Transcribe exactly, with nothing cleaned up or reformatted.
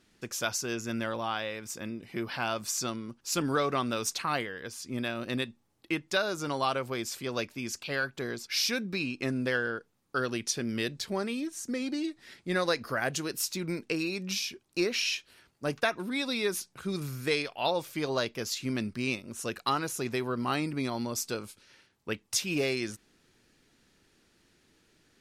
successes in their lives and who have some some road on those tires, you know, and it it does in a lot of ways feel like these characters should be in their early to mid twenties, maybe, you know, like graduate student age ish. Like, that really is who they all feel like as human beings. Like, honestly, they remind me almost of, like, T As.